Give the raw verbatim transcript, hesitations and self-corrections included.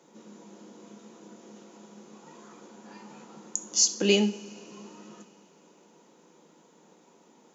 сплин